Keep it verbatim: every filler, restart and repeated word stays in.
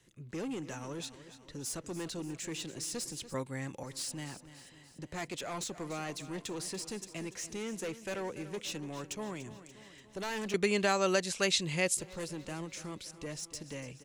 billion dollars to the Supplemental Nutrition Assistance Program, or SNAP. The package also provides rental assistance and extends a federal eviction moratorium. The nine hundred billion dollars legislation heads to President Donald Trump's desk today.